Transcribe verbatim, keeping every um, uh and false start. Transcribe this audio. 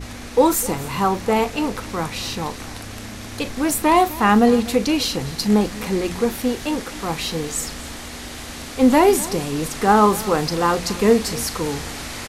also held their ink brush shop. It was their family tradition to make calligraphy ink brushes. In those days, girls weren't allowed to go to school,